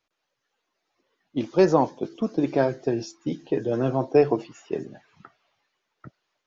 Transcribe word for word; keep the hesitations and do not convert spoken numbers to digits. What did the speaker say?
Il présente toutes les caractéristiques d'un inventaire officiel.